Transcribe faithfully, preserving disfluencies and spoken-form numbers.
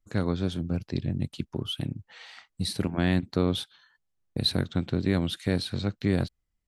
Lo que hago es eso, invertir en equipos, en instrumentos. Exacto, entonces digamos que esas actividades.